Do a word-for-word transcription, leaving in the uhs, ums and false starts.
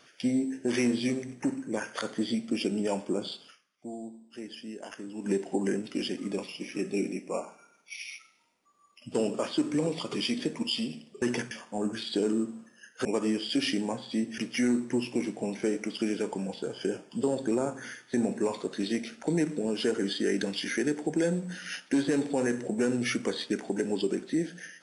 qui résume toute la stratégie que j'ai mise en place pour réussir à résoudre les problèmes que j'ai identifiés dès le départ. Donc, à ce plan stratégique, cet outil, en lui seul, on va dire ce schéma-ci, structure tout ce que je compte faire et tout ce que j'ai déjà commencé à faire. Donc là, c'est mon plan stratégique. Premier point, j'ai réussi à identifier les problèmes. Deuxième point, les problèmes, je suis passé des problèmes aux objectifs.